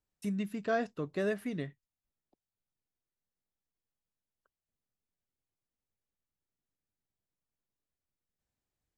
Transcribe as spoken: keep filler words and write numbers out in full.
significa esto? ¿Qué define?